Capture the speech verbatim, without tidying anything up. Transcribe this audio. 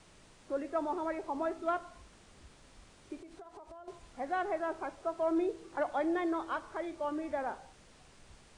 চলিত মহামাৰীৰ সময়ছোৱাত চিকিৎসকসকল হেজাৰ হেজাৰ স্বাস্থ্যকৰ্মী আৰু অন্যান্য আগশাৰীৰ কৰ্মীৰ দ্বাৰা